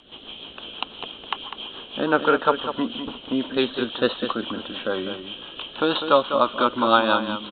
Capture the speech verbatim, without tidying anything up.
And I've got a couple of new pieces of test equipment to show you. First off, I've got my um,